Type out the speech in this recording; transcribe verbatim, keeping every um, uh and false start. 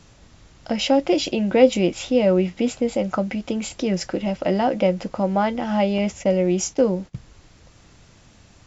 a shortage in graduates here with business and computing skills could have allowed them to command higher salaries too